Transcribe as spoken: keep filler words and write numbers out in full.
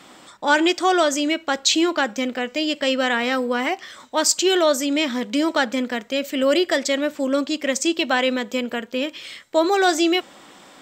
Ornithology में पक्षियों का अध्ययन करते हैं, ये कई बार आया हुआ है। ऑस्टियोलॉजी में हड्डियों का अध्ययन करते हैं। फ्लोरिकल्चर में फूलों की कृषि के बारे में अध्ययन करते हैं। पोमोलॉजी में